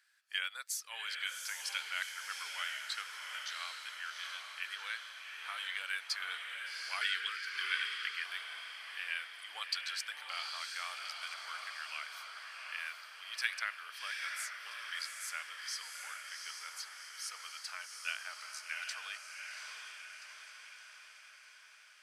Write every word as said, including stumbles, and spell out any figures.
Yeah, and that's always good to take a step back and remember why you took the job that you're in anyway, how you got into it, why you wanted to do it in the beginning, and you want to just think about how God has been at work in your life. And when you take time to reflect, that's one of the reasons Sabbath is so important, because that's some of the time that that happens naturally.